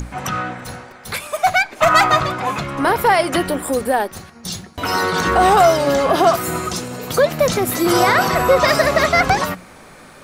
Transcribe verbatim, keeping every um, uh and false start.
ما فائدة الخوذات؟ أوه. قلت تسلية؟